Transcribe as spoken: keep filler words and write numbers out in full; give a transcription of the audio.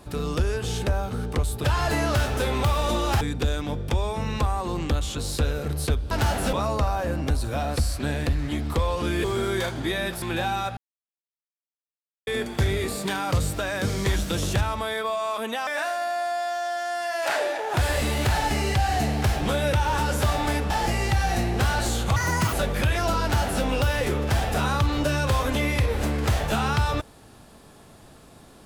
Лиш шлях просто далі летимо, йдемо помалу, наше серце палає, не згасне ніколи, як б'є земля. Пісня росте між дощами і вогнями. Ми разом ідемо, наш голос це крила над землею. Там, де вогні, там